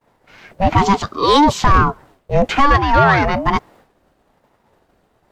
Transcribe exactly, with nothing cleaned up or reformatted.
because it's also utility-oriented, but